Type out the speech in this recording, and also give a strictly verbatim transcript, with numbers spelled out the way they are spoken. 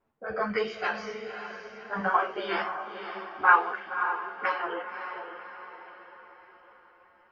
y gymdeithas yn oedi mawr mewn